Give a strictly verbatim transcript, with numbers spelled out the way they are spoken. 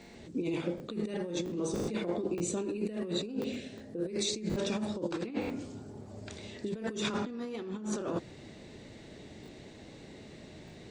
يعني حقوق الدروجي منظمة حقوق الإنسان الدروجي ذات شتي درجة خبرة جبالكوش حقي ما هي مهان صار